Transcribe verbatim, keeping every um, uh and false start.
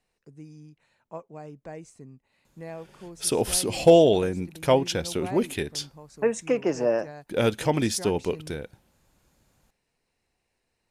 the Otway Basin. Now, of course, sort of, sort of hall in Colchester. It was wicked. Whose gig is it? A Comedy Store booked it.